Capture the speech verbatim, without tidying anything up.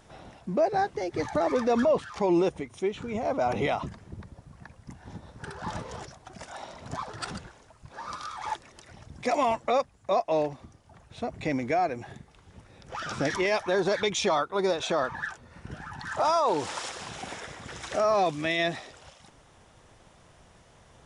but I think it's probably the most prolific fish we have out here. Come on, up. Oh, uh-oh. Something came and got him. I think, yeah, there's that big shark. Look at that shark. Oh, oh man.